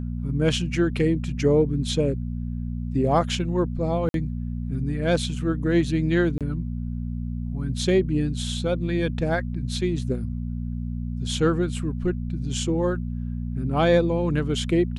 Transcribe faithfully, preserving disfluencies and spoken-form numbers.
A messenger came to Job and said, "The oxen were plowing and the asses were grazing near them when Sabeans suddenly attacked and seized them. The servants were put to the sword, and I alone have escaped